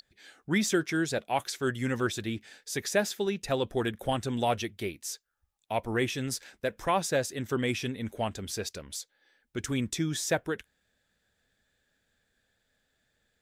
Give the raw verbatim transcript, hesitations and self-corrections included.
Researchers at Oxford University successfully teleported quantum logic gates, operations that process information in quantum systems, between two separate